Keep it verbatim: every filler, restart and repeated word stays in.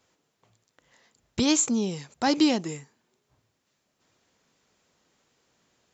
песни победы